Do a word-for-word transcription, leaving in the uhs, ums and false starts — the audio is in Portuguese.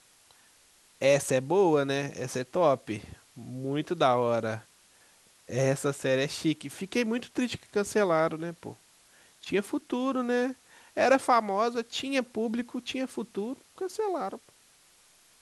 Essa é boa, né? Essa é top. Muito da hora. Essa série é chique. Fiquei muito triste que cancelaram, né, pô? Tinha futuro, né? Era famosa, tinha público, tinha futuro. Cancelaram.